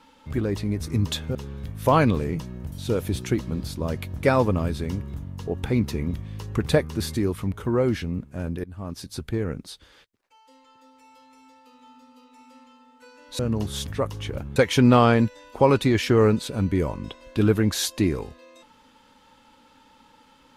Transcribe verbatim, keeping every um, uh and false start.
manipulating its internal. Finally, surface treatments like galvanizing or painting protect the steel from corrosion and enhance its appearance. External structure. Section nine, Quality Assurance and Beyond, delivering steel.